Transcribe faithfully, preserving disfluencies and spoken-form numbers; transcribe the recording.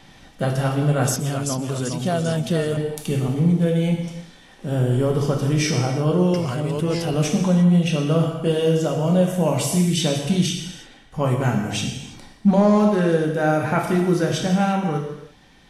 در تقویم رسمی هم نامگذاری کردن که گرامی می‌داریم. یاد خاطره شهدا رو همینطور تلاش می‌کنیم که انشالله به زبان فارسی بیش از پیش پایبند باشیم. ما در هفته گذشته هم